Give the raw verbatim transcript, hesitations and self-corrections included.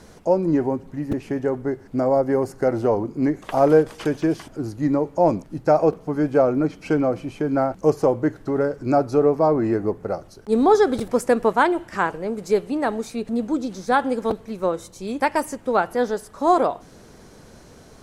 On niewątpliwie siedziałby na ławie oskarżonych, ale przecież zginął on. I ta odpowiedzialność przenosi się na osoby, które nadzorowały jego pracę. Nie może być w postępowaniu karnym, gdzie wina musi nie budzić żadnych wątpliwości, taka sytuacja, że skoro